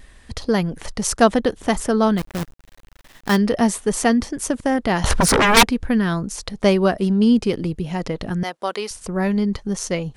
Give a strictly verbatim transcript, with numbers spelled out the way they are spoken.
at length discovered at Thessalonica, and as the sentence of their death was already pronounced, they were immediately beheaded and their bodies thrown into the sea.